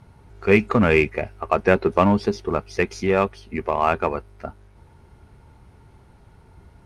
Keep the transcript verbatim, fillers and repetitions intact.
Kõik on õige, aga teatud vanuses tuleb seksi jaoks juba aega võtta.